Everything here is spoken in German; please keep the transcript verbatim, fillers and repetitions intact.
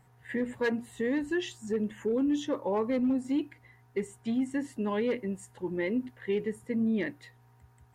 Für französisch-sinfonische Orgelmusik ist dieses neue Instrument prädestiniert.